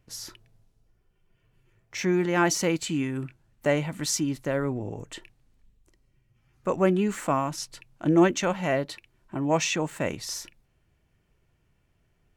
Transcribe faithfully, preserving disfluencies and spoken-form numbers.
Truly I say to you, they have received their reward. But when you fast, anoint your head and wash your face,